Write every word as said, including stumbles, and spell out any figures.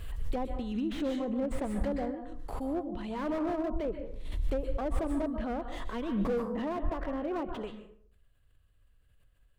त्या T V शोमधले संकलन खूप भयावह होते. ते असंबद्ध आणि गोंधळात टाकणारे वाटले.